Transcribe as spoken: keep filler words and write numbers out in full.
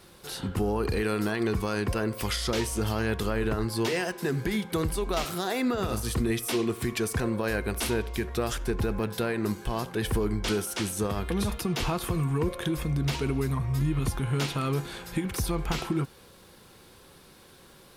Boah, ey, dein Engelwald, einfach scheiße, H R drei dann so. Er hat nen Beat und sogar Reime. Dass ich nichts ohne Features kann, war ja ganz nett gedacht. Hätte er bei deinem Part echt folgendes gesagt. Kommen wir noch zum Part von Roadkill, von dem ich by the way noch nie was gehört habe. Hier gibt es zwar ein paar coole